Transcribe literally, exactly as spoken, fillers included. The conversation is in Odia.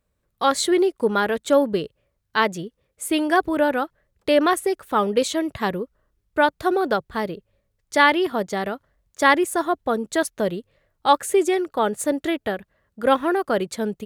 ଅଶ୍ୱିନୀକୁମାର ଚୌବେ ଆଜି ସିଙ୍ଗାପୁରର ଟେମାସେକ୍ ଫାଉଣ୍ଡେସନ୍ ଠାରୁ ପ୍ରଥମ ଦଫାରେ ଚାରି ହଜାର ଚାରିଶହ ପଞ୍ଚସ୍ତରି ଅକ୍ସିଜେନ୍ କନ୍‌ସେଣ୍ଟ୍ରେଟର୍ ଗ୍ରହଣ କରିଛନ୍ତି ।